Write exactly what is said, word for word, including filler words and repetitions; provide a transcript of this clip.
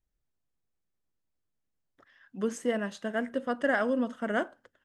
بصي انا اشتغلت فتره اول ما اتخرجت.